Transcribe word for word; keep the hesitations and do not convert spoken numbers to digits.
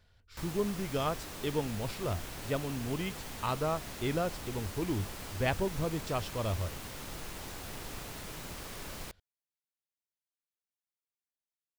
সুগন্ধি গাছ এবং মশলা যেমন মরিচ, আদা, এলাচ এবং হলুদ ব্যাপকভাবে চাষ করা হয়।